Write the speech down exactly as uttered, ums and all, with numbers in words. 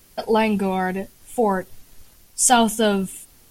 Landguard Fort, south of